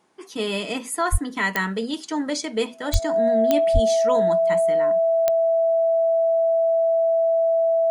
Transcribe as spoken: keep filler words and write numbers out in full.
بلکه احساس میکردم به یک جنبش بهداشت عمومی پیشرو متصلم.